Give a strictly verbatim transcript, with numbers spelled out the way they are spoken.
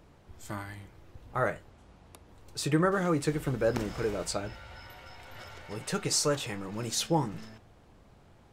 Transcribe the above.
Fine. Alright. So do you remember how he took it from the bed and he put it outside? Well, he took his sledgehammer and when he swung,